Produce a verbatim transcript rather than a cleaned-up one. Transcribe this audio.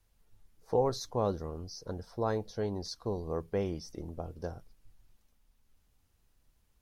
Four squadrons and a flying training school were based in Baghdad.